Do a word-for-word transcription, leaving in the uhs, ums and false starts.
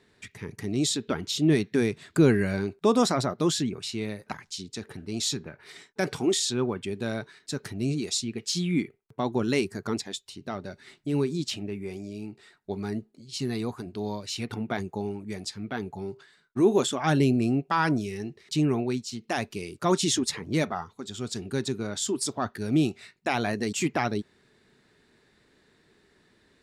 去看，肯定是短期内对个人多多少少都是有些打击，这肯定是的。但同时我觉得这肯定也是一个机遇，包括 Lake 刚才提到的，因为疫情的原因，我们现在有很多协同办公、远程办公。如果说二零零八年金融危机带给高技术产业吧，或者说整个这个数字化革命带来的巨大的